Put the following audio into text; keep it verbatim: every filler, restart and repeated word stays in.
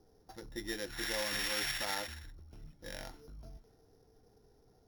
to get it to go any really fast. Yeah.